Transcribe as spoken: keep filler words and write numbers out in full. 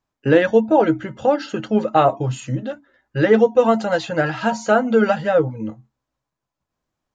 L'aéroport le plus proche se trouve à au sud, l'aéroport international Hassan de Laâyoune.